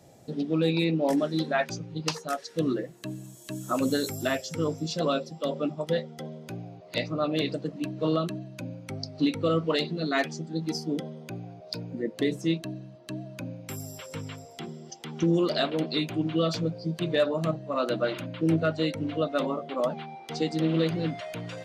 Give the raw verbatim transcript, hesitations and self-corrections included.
গুগলে গিয়ে নরমালি লাইটশপ লিখে সার্চ করলে আমাদের লাইটশপের অফিশিয়াল ওয়েবসাইট ওপেন হবে। এখন আমি এটাতে ক্লিক করলাম। ক্লিক করার পরে এখানে লাইটশপের কিছু যে বেসিক টুল এবং এই টুলগুলো আসলে কি কি ব্যবহার করা যায় বা কোন কাজে এই টুলগুলো ব্যবহার করা হয় সেই জিনিসগুলো এখানে